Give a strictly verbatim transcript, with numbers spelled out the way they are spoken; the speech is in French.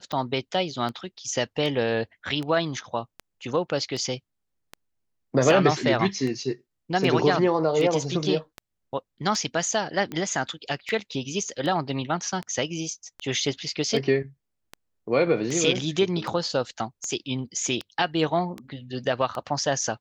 en bêta, ils ont un truc qui s'appelle euh, Rewind, je crois. Tu vois ou pas ce que c'est? Bah C'est voilà, un bah c'est- le enfer, hein. but, c'est c'est- Non, c'est mais de regarde, revenir en je vais arrière dans ses t'expliquer. souvenirs. Oh, non, c'est pas ça. Là, là, c'est un truc actuel qui existe. Là, en deux mille vingt-cinq, ça existe. Tu veux que je t'explique ce que c'est? Ok. Ouais, bah vas-y, C'est ouais. l'idée de Microsoft, hein. C'est une, c'est aberrant que de- d'avoir pensé à ça.